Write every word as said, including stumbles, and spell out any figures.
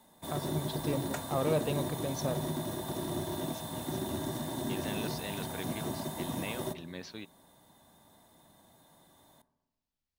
Hace mucho tiempo. Ahora la tengo que pensar. Piensa, piensa, piensa. Piensa en los, en los prefijos, el neo, el meso y